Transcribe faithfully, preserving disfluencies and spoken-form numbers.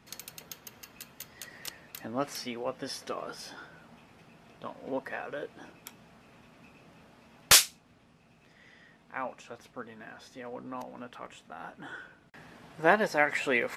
And let's see what this does. Don't look at it. Ouch, that's pretty nasty. I would not want to touch that. That is actually a